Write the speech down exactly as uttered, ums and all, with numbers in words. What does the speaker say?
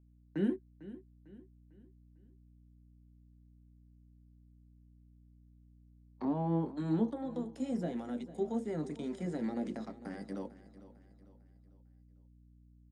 んんああー、うん、もともと経済学び、高校生の時に経済学びたかったんやけど、